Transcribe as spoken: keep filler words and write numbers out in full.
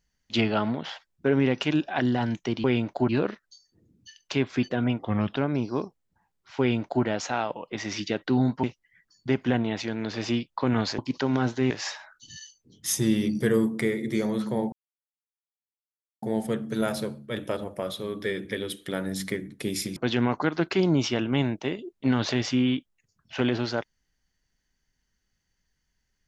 Llegamos, pero mira que el, al anterior fue en Curior, que fui también con otro amigo, fue en Curazao. Ese sí ya tuvo un poco de planeación, no sé si conoce un poquito más de eso. Sí, pero que digamos cómo, cómo fue el plazo, el paso a paso de, de los planes que, que hiciste. Pues yo me acuerdo que inicialmente, no sé si sueles usar